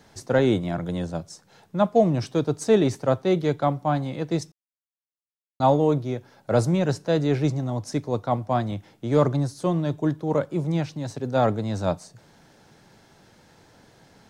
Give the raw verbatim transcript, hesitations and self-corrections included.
строения организации. Напомню, что это цели и стратегия компании, это технологии, размеры, стадии жизненного цикла компании, ее организационная культура и внешняя среда организации.